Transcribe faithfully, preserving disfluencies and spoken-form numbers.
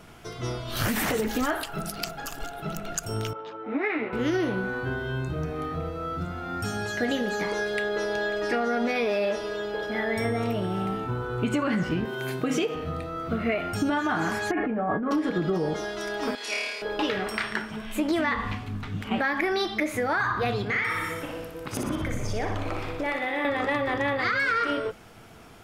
いただきます。うんうん。プリンみたい。ストロベリー、ストロベリー。いちご味？美味しい？美味しい。まあまあ、さっきの脳みそとどう？いいよ。次は、はい、バグミックスをやります。ミックスしよう。ララララララララ。